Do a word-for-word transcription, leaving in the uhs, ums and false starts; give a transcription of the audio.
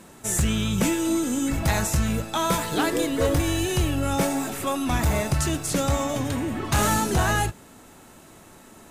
See you as you are, like in the mirror, from my head to toe. I'm like